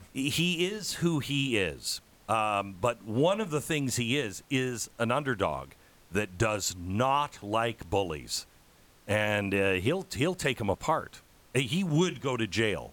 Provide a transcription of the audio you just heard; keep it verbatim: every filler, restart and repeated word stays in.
He is who he is. Um, but one of the things he is is an underdog that does not like bullies. And uh, he'll he'll take them apart. He would go to jail